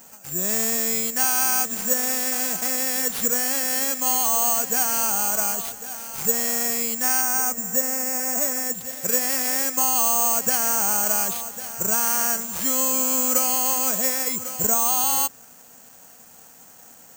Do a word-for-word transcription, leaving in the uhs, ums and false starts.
زینب ز هجر مادرش، زینب ز هجر مادرش رنجور و حیران